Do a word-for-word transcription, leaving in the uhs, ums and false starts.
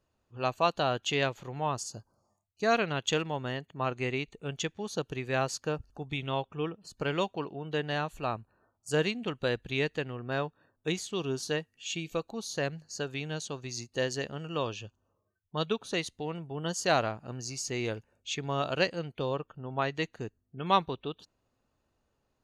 la fata aceea frumoasă. Chiar în acel moment, Marguerite începu să privească cu binoclul spre locul unde ne aflam. Zărindu-l pe prietenul meu, îi surâse și îi făcu semn să vină să o viziteze în lojă. Mă duc să-i spun bună seara, îmi zise el, și mă reîntorc numai decât. Nu m-am putut